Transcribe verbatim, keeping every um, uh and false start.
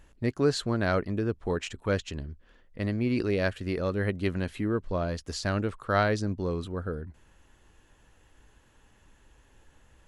Nicholas went out into the porch to question him, and immediately after the elder had given a few replies, the sound of cries and blows were heard.